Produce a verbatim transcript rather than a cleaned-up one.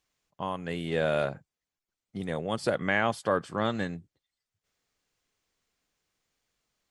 on the, uh, you know, once that mouse starts running,